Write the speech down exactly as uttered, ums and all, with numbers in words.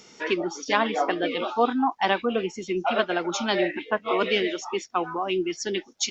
industriali scaldati al forno era quello che si sentiva dalla cucina di un perfetto ordine dello Space Cowboy in versione cinematografica.